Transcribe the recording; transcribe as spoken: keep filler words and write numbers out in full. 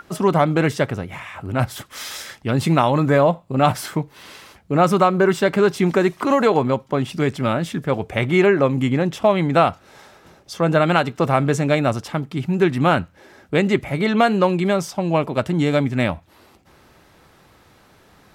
은하수로 담배를 시작해서 야 은하수 연식 나오는데요. 은하수 은하수 담배로 시작해서 지금까지 끊으려고 몇 번 시도했지만 실패하고 백 일을 넘기기는 처음입니다. 술 한잔하면 아직도 담배 생각이 나서 참기 힘들지만 왠지 백 일만 넘기면 성공할 것 같은 예감이 드네요.